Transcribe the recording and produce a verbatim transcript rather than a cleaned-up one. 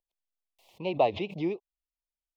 Ngay bài viết dưới